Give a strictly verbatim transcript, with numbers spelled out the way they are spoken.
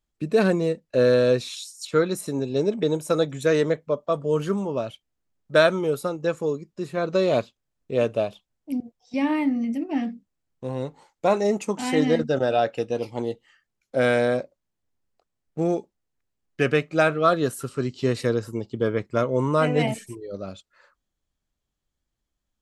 Bir de hani e, ş- şöyle sinirlenir. Benim sana güzel yemek yapma borcum mu var? Beğenmiyorsan defol git dışarıda yer. Ya der. Yani değil mi? Hı hı. Ben en çok şeyleri de Aynen. merak ederim. Hani e, bu bebekler var ya sıfır iki yaş arasındaki bebekler. Onlar ne Evet. düşünüyorlar?